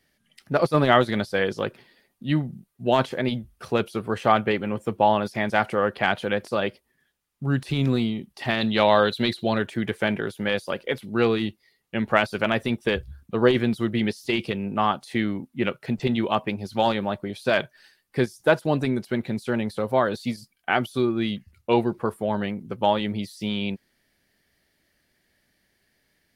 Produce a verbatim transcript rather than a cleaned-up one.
that was something I was going to say is like, you watch any clips of Rashad Bateman with the ball in his hands after a catch, and it's like routinely ten yards, makes one or two defenders miss. Like, it's really impressive. And I think that the Ravens would be mistaken not to, you know, continue upping his volume, like we've said, because that's one thing that's been concerning so far is he's absolutely overperforming the volume he's seen